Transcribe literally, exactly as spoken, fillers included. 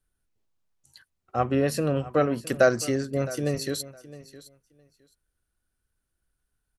Ah, vives en un pueblo y qué tal si es bien silencioso.